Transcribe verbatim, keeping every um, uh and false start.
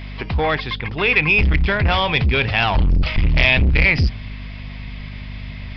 The course is complete and he's returned home in good health. And this